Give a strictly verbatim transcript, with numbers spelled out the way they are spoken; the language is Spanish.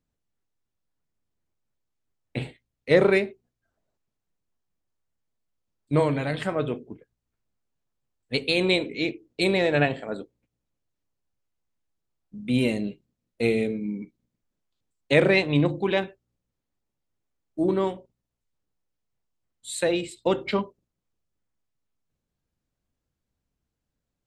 Es R, no, naranja mayúscula. Eh, N, eh, N de naranja mayúscula. Bien. Em, R minúscula, uno seis ocho